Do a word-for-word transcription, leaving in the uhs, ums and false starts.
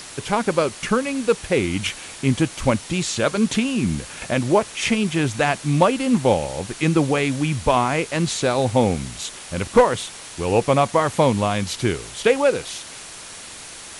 Talk about turning the page into twenty seventeen and what changes that might involve in the way we buy and sell homes. And of course, we'll open up our phone lines too. Stay with us.